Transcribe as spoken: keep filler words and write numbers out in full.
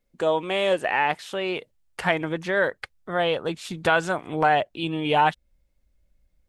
Gome is actually kind of a jerk, right? Like she doesn't let Inuyasha